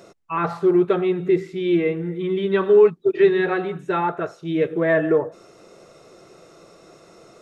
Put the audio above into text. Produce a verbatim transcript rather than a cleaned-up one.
Assolutamente sì, in, in linea molto generalizzata, sì, è quello.